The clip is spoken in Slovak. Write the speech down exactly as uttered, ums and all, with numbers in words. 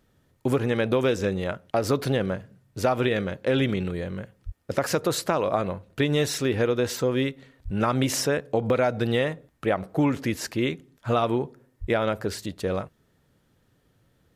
uvrhneme do väzenia a zotneme, zavrieme, eliminujeme. A tak sa to stalo, áno. Priniesli Herodesovi na mise obradne, priam kulticky, hlavu Jána Krstiteľa.